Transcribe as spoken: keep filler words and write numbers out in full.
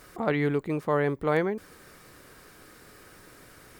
Are you looking for employment?